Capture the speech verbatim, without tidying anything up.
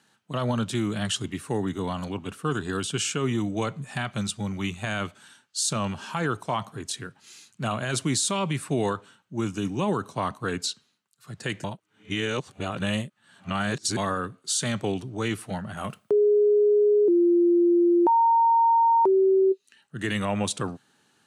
What I want to do actually before we go on a little bit further here is just show you what happens when we have some higher clock rates here. Now, as we saw before with the lower clock rates, if I take the our sampled waveform out, we're getting almost a